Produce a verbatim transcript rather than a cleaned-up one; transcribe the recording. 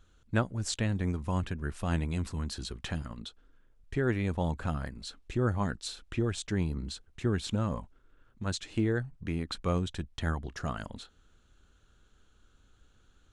Notwithstanding the vaunted refining influences of towns, purity of all kinds, pure hearts, pure streams, pure snow, must here be exposed to terrible trials.